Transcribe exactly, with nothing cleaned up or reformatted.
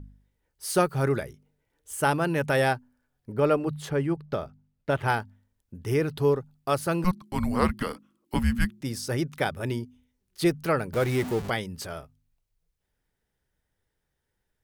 सकहरूलाई सामान्यतया गलमुच्छयुक्त तथा धेरथोर असङ्गत अनुहारका अभिव्यक्तिसहितका भनी चित्रण गरिएको पाइन्छ।